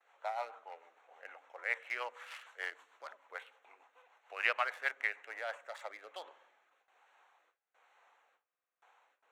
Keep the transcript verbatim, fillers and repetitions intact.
con, en los colegios, eh, bueno, pues podría parecer que esto ya está sabido todo.